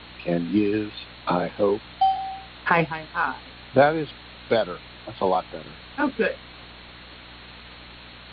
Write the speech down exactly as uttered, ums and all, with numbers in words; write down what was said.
can use, I hope. Hi, hi, hi. That is better. That's a lot better. Oh, good.